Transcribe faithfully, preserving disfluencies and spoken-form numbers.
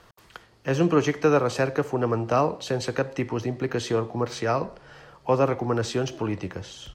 És un projecte de recerca fonamental sense cap tipus d'implicació comercial o de recomanacions polítiques.